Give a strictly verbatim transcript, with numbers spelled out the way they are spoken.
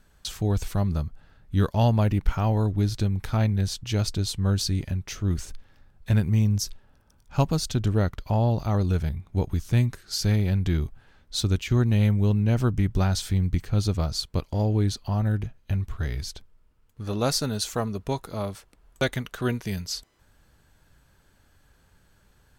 forth from them your almighty power, wisdom, kindness, justice, mercy, and truth. And it means, help us to direct all our living, what we think, say, and do, so that your name will never be blasphemed because of us, but always honored and praised. The lesson is from the book of Second Corinthians.